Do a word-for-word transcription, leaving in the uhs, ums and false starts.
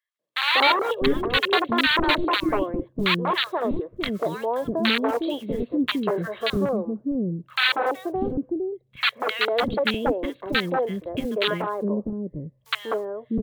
Why we eat the story? Let's tell you that Martha wanted Jesus into her home. Confident? There's no such thing as confidence in the Bible. No,